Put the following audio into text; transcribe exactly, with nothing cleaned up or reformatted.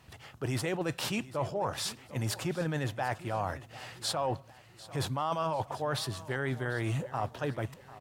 But he's able to keep the horse, and he's keeping him in his backyard. So his mama, of course, is very, very, uh, played by